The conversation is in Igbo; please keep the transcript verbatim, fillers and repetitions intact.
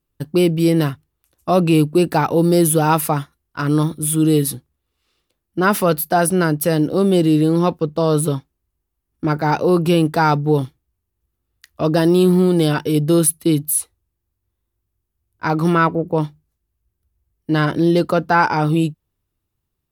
kpebie na ọ ga-ekwe ka o mezuo afọ anọ zuru ezu. N'afọ two thousand ten, o meriri nhọpụta ọzọ maka oge nke abụọ. Ọganihu na Edo steeti, agụmakwụkwọ na nlekọta ahụike.